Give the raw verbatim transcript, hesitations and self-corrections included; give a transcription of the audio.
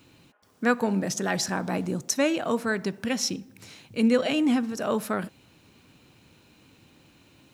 Welkom beste luisteraar bij deel twee over depressie. In deel één hebben we het over